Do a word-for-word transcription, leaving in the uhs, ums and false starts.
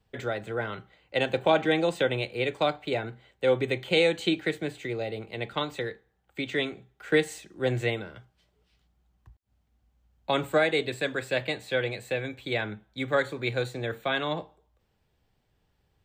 rides around. And at the Quadrangle, starting at eight o'clock p m, there will be the K O T Christmas tree lighting and a concert featuring Chris Renzema. On Friday, December second, starting at seven p m, U Parks will be hosting their final